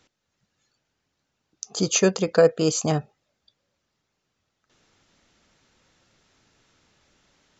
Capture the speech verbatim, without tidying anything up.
Течет река песня.